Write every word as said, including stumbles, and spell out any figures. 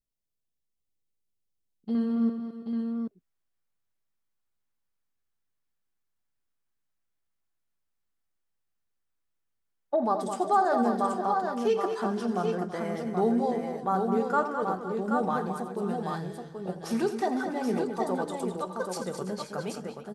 음, 음, 어, 맞아. 초반에는 막 나도 케이크 반죽 만들 때 너무 막 밀가루를 넣고 너무 많이 섞으면은 어, 글루텐 함량이 높아져가지고 좀 떡같이 되거든, 식감이?